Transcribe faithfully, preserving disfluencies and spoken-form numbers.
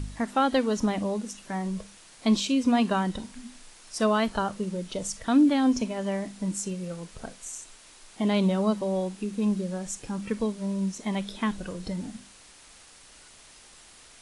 Her father was my oldest friend, and she's my goddaughter, so I thought we would just come down together and see the old place. And I know of old you can give us comfortable rooms and a capital dinner.